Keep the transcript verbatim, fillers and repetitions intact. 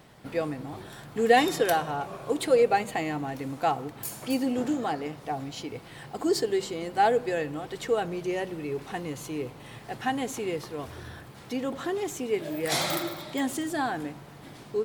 ပြောမယ်နော်လူတိုင်းဆိုတာဟာအုတ်ချုပ်ရေးပိုင်းဆိုင်ရာမှာတည်းမကဘူးပြည်သူလူထုမှလည်းတာဝန်ရှိတယ်အခုဆိုလို့ရှိရင်သားတို့ပြောတယ်နော်တချို့ကမီဒီယာလူတွေကိုဖမ်းနေစီးတယ်အဖမ်းနေစီးတယ်ဆိုတော့ဒီလိုဖမ်းနေစီးတဲ့လူတွေကပြန်စဉ်းစားရမယ်ဟို